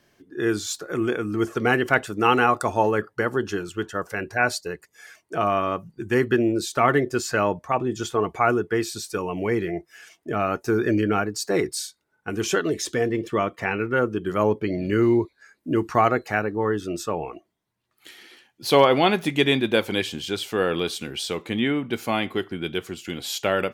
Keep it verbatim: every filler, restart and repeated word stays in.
is with the manufacture of non-alcoholic beverages, which are fantastic. Uh, they've been starting to sell, probably just on a pilot basis still, I'm waiting, uh, to in the United States. And they're certainly expanding throughout Canada. They're developing new new product categories and so on. So I wanted to get into definitions just for our listeners. So can you define quickly the difference between a startup